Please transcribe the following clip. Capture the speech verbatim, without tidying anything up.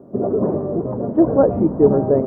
Just let Sheik do her thing.